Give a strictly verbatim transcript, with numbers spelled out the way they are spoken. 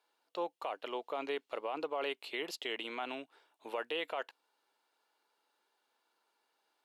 ਤੋਂ ਘੱਟ ਲੋਕਾਂ ਦੇ ਪ੍ਰਬੰਧ ਵਾਲੇ ਖੇਡ ਸਟੇਡੀਅਮਾਂ ਨੂੰ ਵੱਡੇ ਇਕੱਠ